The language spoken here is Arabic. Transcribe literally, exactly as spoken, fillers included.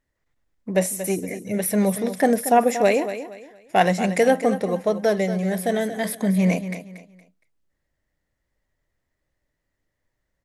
بس بس المواصلات كانت صعبة شوية، فعلشان كده كنت بفضل اني مثلا اسكن هناك.